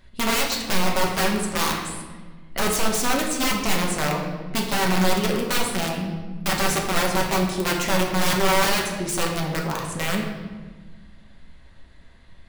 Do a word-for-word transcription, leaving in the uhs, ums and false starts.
He reached for both friends' glass, and so soon as he had done so, began immediately by saying, "I do suppose you think you would trade me your way to be so younger glass man?"